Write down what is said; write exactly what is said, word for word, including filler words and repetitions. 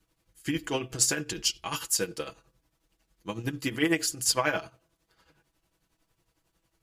Field Goal Percentage, achtzehnter Man nimmt die wenigsten Zweier.